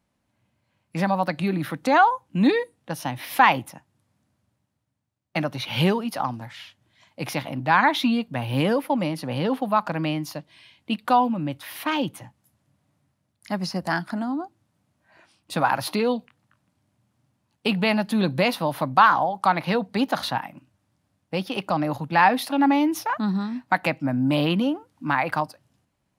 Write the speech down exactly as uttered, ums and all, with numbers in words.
Ik zeg maar, wat ik jullie vertel nu, dat zijn feiten. En dat is heel iets anders. Ik zeg, en daar zie ik bij heel veel mensen, bij heel veel wakkere mensen, die komen met feiten. Hebben ze het aangenomen? Ze waren stil. Ik ben natuurlijk best wel verbaal, kan ik heel pittig zijn. Weet je, ik kan heel goed luisteren naar mensen, uh-huh. maar ik heb mijn mening. Maar ik had